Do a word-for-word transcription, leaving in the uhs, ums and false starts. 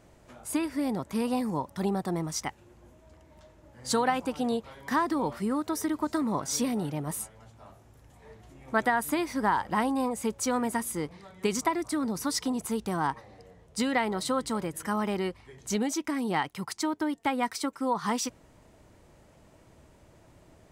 政府への提言を取りまとめました。将来的にカードを不要とすることも視野に入れます。また政府が来年設置を目指すデジタル庁の組織については、従来の省庁で使われる事務次官や局長といった役職を廃止